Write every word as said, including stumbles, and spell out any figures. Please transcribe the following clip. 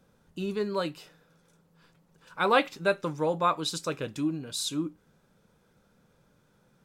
even, like, I liked that the robot was just, like, a dude in a suit.